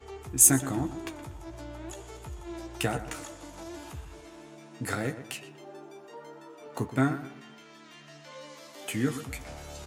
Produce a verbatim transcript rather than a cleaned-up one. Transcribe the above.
cinquante, quatre, grec, copain, turc,